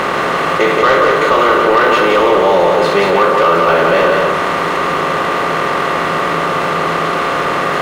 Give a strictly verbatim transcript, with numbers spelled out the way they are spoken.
A brightly colored orange and yellow wall is being worked on by a man.